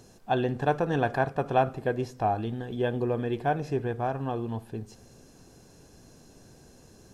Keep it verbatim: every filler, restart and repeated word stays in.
All'entrata nella Carta Atlantica di Stalin, gli anglo-americani si preparano ad un'offensiva.